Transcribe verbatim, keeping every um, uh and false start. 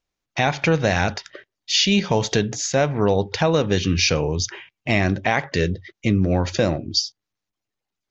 After that, she hosted several television shows and acted in more films.